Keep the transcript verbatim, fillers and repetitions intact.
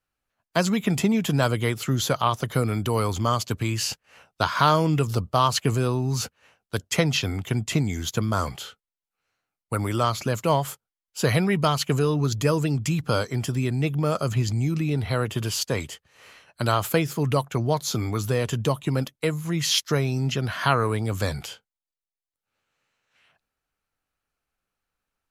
As we continue to navigate through Sir Arthur Conan Doyle's masterpiece, The Hound of the Baskervilles, the tension continues to mount. When we last left off, Sir Henry Baskerville was delving deeper into the enigma of his newly inherited estate, and our faithful Doctor Watson was there to document every strange and harrowing event.